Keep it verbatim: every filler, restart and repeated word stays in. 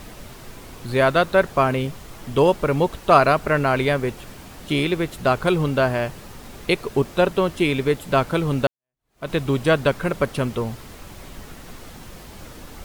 ਜ਼ਿਆਦਾਤਰ ਪਾਣੀ ਦੋ ਪ੍ਰਮੁੱਖ ਧਾਰਾ ਪ੍ਰਣਾਲੀਆਂ ਵਿੱਚ ਝੀਲ ਵਿੱਚ ਦਾਖਲ ਹੁੰਦਾ ਹੈ, ਇੱਕ ਉੱਤਰ ਤੋਂ ਝੀਲ ਵਿੱਚ ਦਾਖਲ ਹੁੰਦਾ ਹੈ ਅਤੇ ਦੂਜਾ ਦੱਖਣ ਪੱਛਮ ਤੋਂ।